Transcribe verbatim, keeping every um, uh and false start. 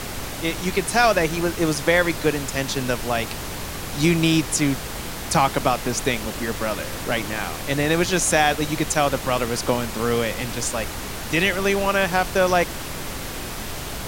it, you could tell that he was. It was very good intention of like, you need to talk about this thing with your brother right now. And then it was just sad that like, you could tell the brother was going through it and just like didn't really want to have to like